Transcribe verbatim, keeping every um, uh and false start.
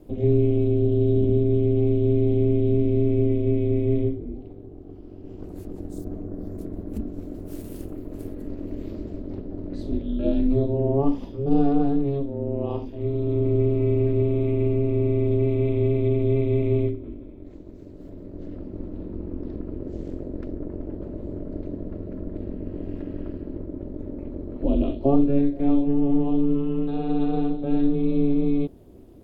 بسم الله الرحمن الرحيم ولقد كرمنا بني